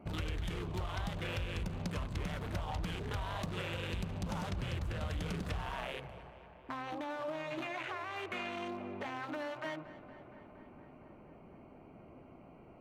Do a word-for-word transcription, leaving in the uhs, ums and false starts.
Leave you blinded. Don't you ever call me ugly. Hug me till you die. I know where you're hiding. Down the vent.